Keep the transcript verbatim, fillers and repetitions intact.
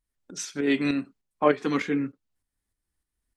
Deswegen haue ich da mal schön